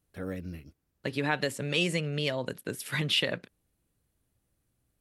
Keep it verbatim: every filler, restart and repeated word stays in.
they're ending. Like you have this amazing meal that's this friendship.